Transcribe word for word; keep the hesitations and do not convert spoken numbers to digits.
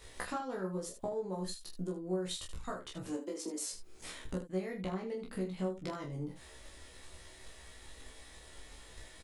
Color was almost the worst part of the business, but there Diamond could help Diamond.